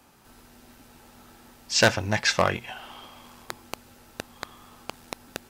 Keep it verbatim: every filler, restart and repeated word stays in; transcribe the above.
Seven, next fight.